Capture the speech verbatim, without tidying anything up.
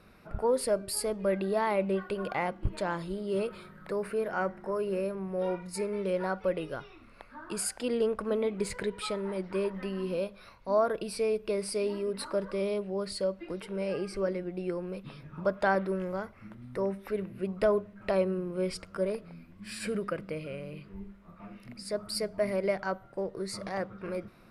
आपको सबसे बढ़िया एडिटिंग ऐप चाहिए तो फिर आपको ये मोबजिन लेना पड़ेगा। इसकी लिंक मैंने डिस्क्रिप्शन में दे दी है और इसे कैसे यूज़ करते हैं वो सब कुछ मैं इस वाले वीडियो में बता दूंगा। तो फिर विदाउट टाइम वेस्ट करे शुरू करते हैं। सबसे पहले आपको उस ऐप में